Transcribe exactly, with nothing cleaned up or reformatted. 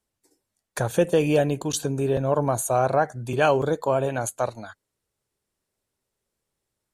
Kafetegian ikusten diren horma zaharrak dira aurrekoaren aztarnak.